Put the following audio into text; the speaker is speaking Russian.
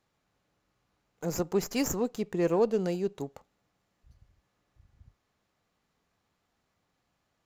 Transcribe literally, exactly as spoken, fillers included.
запусти звуки природы на ютуб